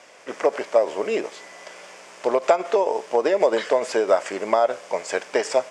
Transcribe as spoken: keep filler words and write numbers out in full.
el propio Estados Unidos. Por lo tanto, podemos entonces afirmar con certeza